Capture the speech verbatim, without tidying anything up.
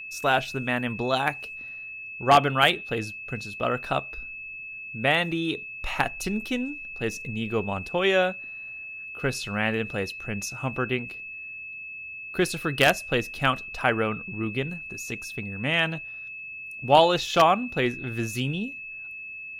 slash The Man in Black. Robin Wright plays Princess Buttercup. Mandy Patinkin plays Inigo Montoya. Chris Sarandon plays Prince Humperdinck. Christopher Guest plays Count Tyrone Rugen, the Six-Finger Man. Wallace Shawn plays Vizzini.